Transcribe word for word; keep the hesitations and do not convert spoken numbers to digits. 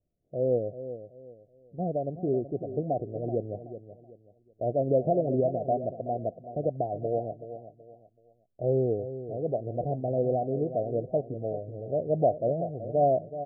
เออไม่ตอนนั้นคือคือผมเพิ่งมาถึงโรงเรียนไงแต่ตอนเรียนเข้าโรงเรียนอ่ะตอนแบบประมาณแบบน่าจะบ่ายโมงอ่ะเออเขาก็บอกเนี่ยมาทำอะไรเวลานี้รู้แต่โรงเรียนเข้ากี่โมงก็ก็บอกไปว่าผมก็